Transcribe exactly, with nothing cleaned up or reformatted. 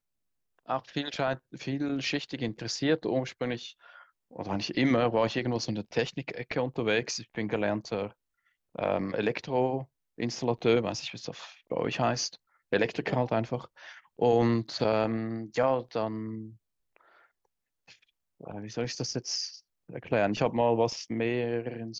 auch vielsche- vielschichtig interessiert. Ursprünglich, oder eigentlich immer, war ich irgendwo so in der Technik-Ecke unterwegs. Ich bin gelernter ähm, Elektroinstallateur, weiß ich, was das bei euch heißt. Elektriker halt einfach. Und ähm, ja, dann, äh, wie soll ich das jetzt erklären? Ich habe mal was mehr in